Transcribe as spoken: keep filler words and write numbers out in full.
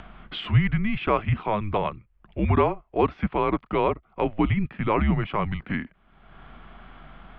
سویڈنی شاہی خاندان عمرہ اور سفارتکار اولین کھلاڑیوں میں شامل تھے۔